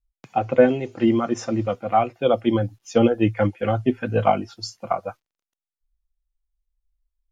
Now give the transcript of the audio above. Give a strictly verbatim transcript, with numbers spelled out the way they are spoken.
A tre anni prima risaliva peraltro la prima edizione dei Campionati federali su strada.